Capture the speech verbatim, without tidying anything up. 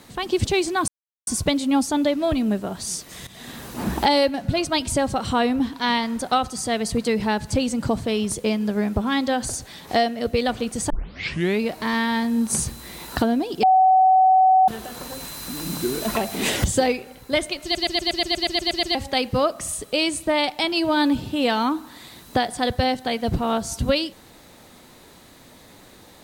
Thank you for choosing us to spending your Sunday morning with us. Um, please make yourself at home, and after service we do have teas and coffees in the room behind us. Um, it'll be lovely to see you and come and meet you. Okay, so let's get to the birthday books. Is there anyone here that's had a birthday the past week?